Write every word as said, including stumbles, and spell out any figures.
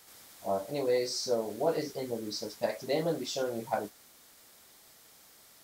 Uh, anyways, so what is in the resource pack? Today I'm going to be showing you how to